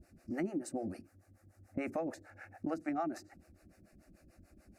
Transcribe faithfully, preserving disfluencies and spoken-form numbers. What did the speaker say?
name this movie. Hey, folks, let's be honest.